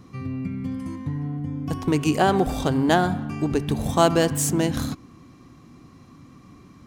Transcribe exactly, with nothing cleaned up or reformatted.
את מגיעה מוכנה ובטוחה בעצמך,